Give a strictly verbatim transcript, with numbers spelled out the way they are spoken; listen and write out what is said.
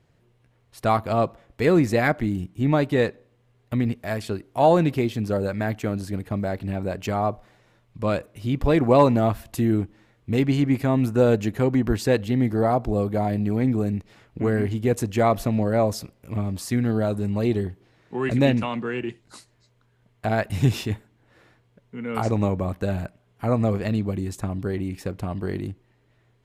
Stock up. Bailey Zappi, he might get, I mean, actually, all indications are that Mac Jones is going to come back and have that job. But he played well enough to maybe he becomes the Jacoby Brissett, Jimmy Garoppolo guy in New England where mm-hmm. he gets a job somewhere else um, sooner rather than later. Or he could be Tom Brady. Uh, yeah. Who knows? I don't know about that. I don't know if anybody is Tom Brady except Tom Brady.